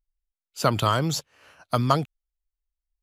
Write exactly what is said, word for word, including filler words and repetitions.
Sometimes a monkey